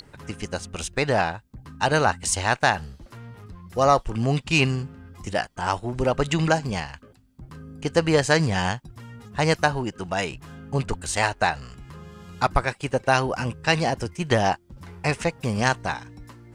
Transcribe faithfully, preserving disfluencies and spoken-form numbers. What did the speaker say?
aktivitas bersepeda adalah kesehatan. Walaupun mungkin tidak tahu berapa jumlahnya, kita biasanya hanya tahu itu baik untuk kesehatan. Apakah kita tahu angkanya atau tidak, efeknya nyata.